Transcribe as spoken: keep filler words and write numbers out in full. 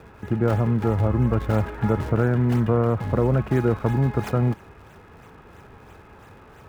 چې بیا هم د هارون بچا در سره یم په خپرونه کې د خبرونو ترڅنګ